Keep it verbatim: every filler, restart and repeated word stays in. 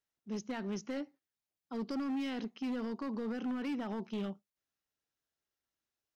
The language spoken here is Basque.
Besteak beste, autonomia erkidegoko gobernuari dagokio.